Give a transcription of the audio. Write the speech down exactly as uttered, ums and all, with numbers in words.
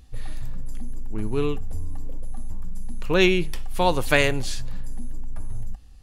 We will play for the fans.